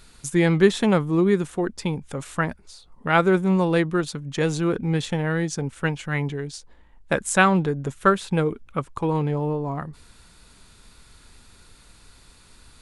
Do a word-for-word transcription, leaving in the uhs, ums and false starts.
was the ambition of Louis the fourteenth of France, rather than the labors of Jesuit missionaries and French rangers, that sounded the first note of colonial alarm.